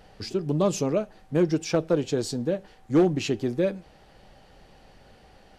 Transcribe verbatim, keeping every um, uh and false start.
Bundan sonra mevcut şartlar içerisinde yoğun bir şekilde